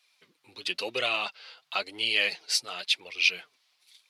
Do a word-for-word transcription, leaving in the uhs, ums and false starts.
bude dobrá, ak nie, snáď možno, že